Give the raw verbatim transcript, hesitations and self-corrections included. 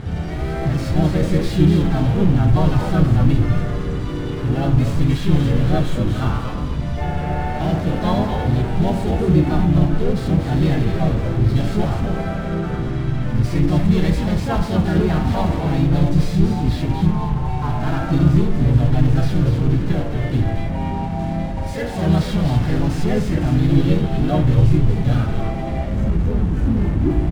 Espose sesini kampung nampol asam kami. Dalam destination general susah. Entre temps, les trois photos départementaux sont allés à l'école plusieurs fois. Les cinquante-huit responsables sont allés apprendre à identifier et surtout à caractériser les organisations de producteurs au pays. Cette formation en présentiel s'est améliorée lors des visites de terrain.